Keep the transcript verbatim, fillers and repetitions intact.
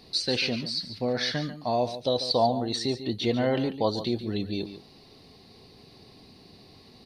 sessions version of the song received generally positive reviews.